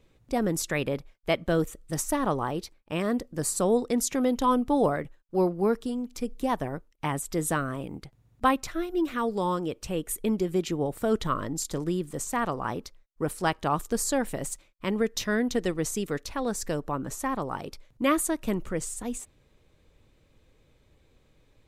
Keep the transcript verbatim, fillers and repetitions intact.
demonstrated that both the satellite and the sole instrument on board were working together as designed. By timing how long it takes individual photons to leave the satellite, reflect off the surface, and return to the receiver telescope on the satellite, NASA can precisely